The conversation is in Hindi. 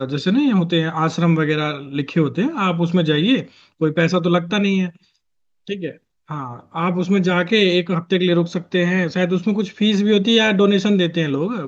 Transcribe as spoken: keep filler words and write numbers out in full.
जैसे नहीं होते हैं आश्रम वगैरह लिखे होते हैं, आप उसमें जाइए, कोई पैसा तो लगता नहीं है। ठीक है। हाँ, आप उसमें जाके एक हफ्ते के लिए रुक सकते हैं, शायद उसमें कुछ फीस भी होती है या डोनेशन देते हैं लोग,